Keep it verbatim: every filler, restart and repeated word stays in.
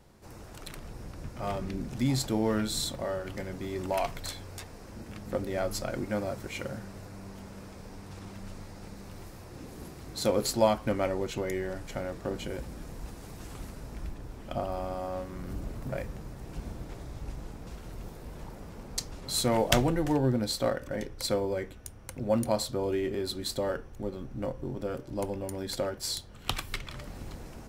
Um, these doors are going to be locked from the outside. We know that for sure. So it's locked no matter which way you're trying to approach it. Um, right. So I wonder where we're going to start, right? So like one possibility is we start where the, no, where the level normally starts.